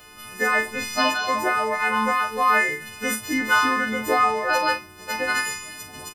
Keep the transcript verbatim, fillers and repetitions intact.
Guys, just shoot the tower, I'm not lying. Just keep shooting the tower.